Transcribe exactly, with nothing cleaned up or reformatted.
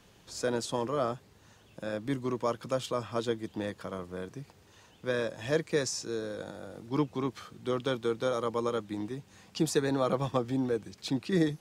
sene sonra e, bir grup arkadaşla hacca gitmeye karar verdik. Ve herkes e, grup grup dörder dörder arabalara bindi. Kimse benim arabama binmedi. Çünkü